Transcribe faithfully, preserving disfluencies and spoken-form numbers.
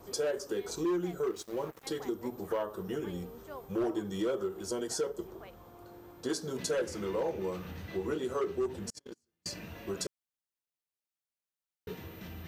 tax that clearly hurts one particular group of our community more than the other is unacceptable. This new tax in the long run will really hurt working citizens.